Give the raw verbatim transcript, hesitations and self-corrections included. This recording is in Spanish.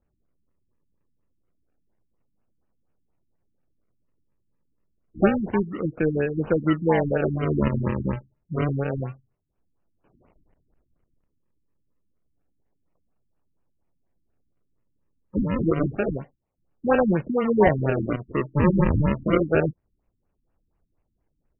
Sí, sí, este, esa película es muy buena, muy buena, muy buena. Muy buena. Bueno, pues muy buena, sí, muy buena, muy buena.